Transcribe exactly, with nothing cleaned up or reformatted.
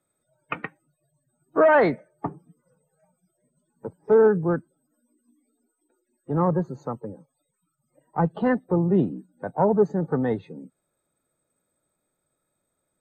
Right. The third word... You know, this is something else. I can't believe that all this information